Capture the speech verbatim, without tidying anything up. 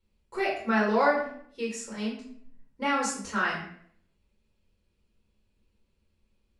Quick, my lord, he exclaimed. Now is the time.